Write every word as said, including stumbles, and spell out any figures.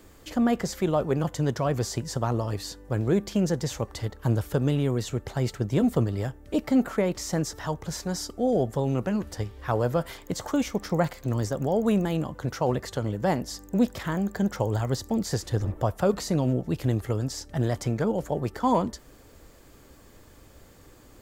It can make us feel like we're not in the driver's seats of our lives. When routines are disrupted and the familiar is replaced with the unfamiliar, it can create a sense of helplessness or vulnerability. However, it's crucial to recognise that while we may not control external events, we can control our responses to them. By focusing on what we can influence and letting go of what we can't,